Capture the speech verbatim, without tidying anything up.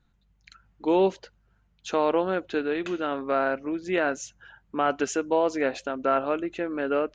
گفت: چهارم ابتدایی بودم و روزی از مدرسه بازگشتم، در حالی که مداد